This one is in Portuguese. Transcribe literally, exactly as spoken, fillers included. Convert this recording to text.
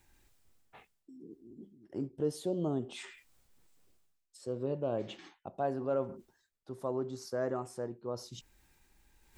É impressionante. Isso é verdade. Rapaz, agora tu falou de série, uma série que eu assisti